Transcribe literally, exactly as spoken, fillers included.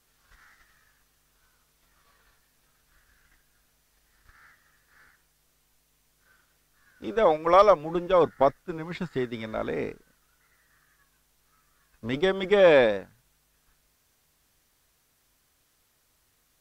இதை உங்களால் முடிஞ்சால் ஒரு பத்து நிமிஷம் செய்தீங்கன்னாலே மிக மிக